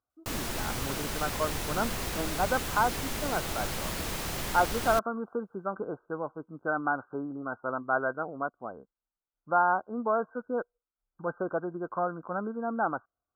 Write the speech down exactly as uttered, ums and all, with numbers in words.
در مدلی که من کار میکنم انقدر پس نیستم از بچه‌ها. از یه طرفم یه سری چیزام که اشتباه فکر میکردم من خیلی مثلا بلدم اومد پایین و این باعث شد که با شرکت دیگه کار میکنم میبینم نه مثلا